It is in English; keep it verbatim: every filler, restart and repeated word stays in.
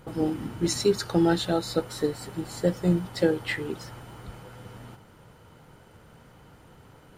The album received commercial success in certain territories.